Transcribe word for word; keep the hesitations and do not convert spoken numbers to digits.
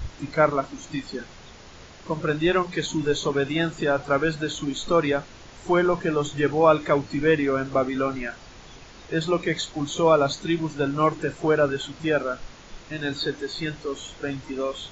practicar la justicia. Comprendieron que su desobediencia a través de su historia fue lo que los llevó al cautiverio en Babilonia. Es lo que expulsó a las tribus del norte fuera de su tierra en el setecientos veintidós.